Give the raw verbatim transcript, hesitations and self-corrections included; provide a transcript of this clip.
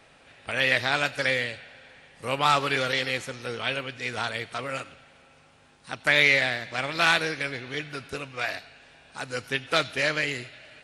பழைய காலத்திலே ரோமாபுரி வரையிலே சென்று வாழமை செய்தாரே தமிழன், அத்தகைய வரலாறுகளுக்கு மீண்டும் திரும்ப அந்த திட்டம் தேவை.